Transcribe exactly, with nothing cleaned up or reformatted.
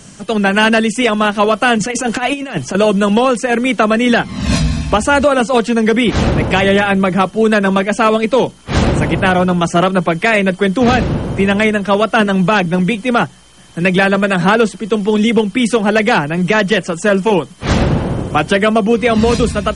Itong nananalisi ang mga kawatan sa isang kainan sa loob ng mall sa Ermita, Manila. Pasado alas otso ng gabi, nagkayayaan maghapunan ng mag-asawang ito. Sa gitna raw ng masarap na pagkain at kwentuhan, tinangay ng kawatan ang bag ng biktima na naglalaman ng halos pitong libong pisong halaga ng gadgets at cellphone. Matyagang mabuti ang modus na